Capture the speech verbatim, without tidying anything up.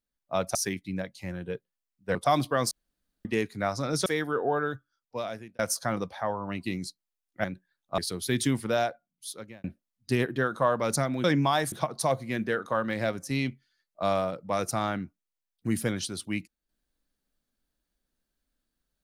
uh, safety net candidate there. Thomas Brown, Dave Canales. That's a favorite order, but I think that's kind of the power rankings. And uh, so stay tuned for that. So again, Der- Derek Carr, by the time we my talk again, Derek Carr may have a team uh, by the time we finish this week.